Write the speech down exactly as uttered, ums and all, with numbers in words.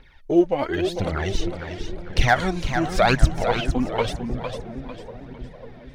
Oberösterreich, Kärnten, Salzburg und Osten.